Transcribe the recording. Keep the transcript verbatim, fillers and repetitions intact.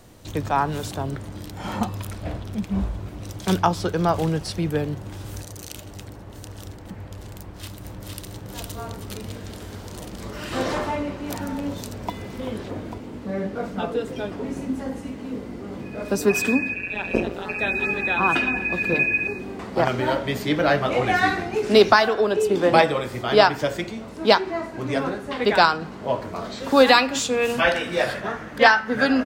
vegan ist dann. Mhm. Und auch so immer ohne Zwiebeln. Was willst du? Ja, ich hätte auch gerne einen veganen. Ah, okay. Ja. Mit Zwiebeln einmal ohne Zwiebeln? Nee, beide ohne Zwiebeln. Beide ohne Zwiebeln. Einmal ja. Mit Tzatziki? Ja. Und die andere? Vegan. Okay, cool, danke schön. Beide hier, ne? Ja, wir würden...